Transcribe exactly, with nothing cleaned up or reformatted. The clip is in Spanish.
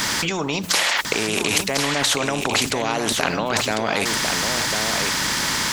Uyuni eh, está en una zona un poquito alta, ¿no? Está, está, ¿no? Está